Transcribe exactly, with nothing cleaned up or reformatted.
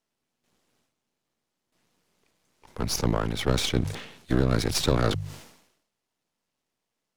Once the mind is rested, you realize it still has